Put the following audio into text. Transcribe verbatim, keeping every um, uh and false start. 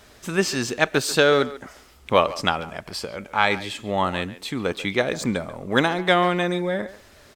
So this is episode, well, it's not an episode. I just wanted to let you guys know we're not going anywhere.